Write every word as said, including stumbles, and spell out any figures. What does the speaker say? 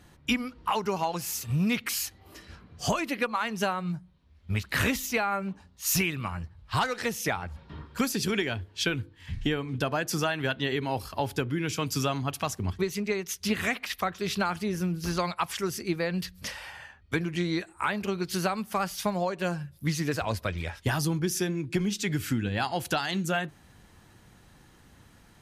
im Autohaus Nix. Heute gemeinsam mit Christian Seelmann. Hallo Christian. Grüß dich, Rüdiger. Schön, hier dabei zu sein. Wir hatten ja eben auch auf der Bühne schon zusammen. Hat Spaß gemacht. Wir sind ja jetzt direkt praktisch nach diesem Saisonabschluss-Event. Wenn du die Eindrücke zusammenfasst von heute, wie sieht es aus bei dir? Ja, so ein bisschen gemischte Gefühle. Ja, auf der einen Seite